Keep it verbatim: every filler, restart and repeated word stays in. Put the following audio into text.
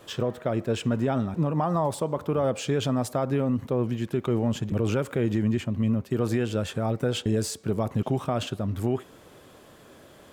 środka i też medialna. Normalna osoba, która przyjeżdża na stadion, to widzi tylko i wyłącznie rozgrzewkę i dziewięćdziesiąt minut i rozjeżdża się, ale też jest prywatny kucharz, czy tam dwóch.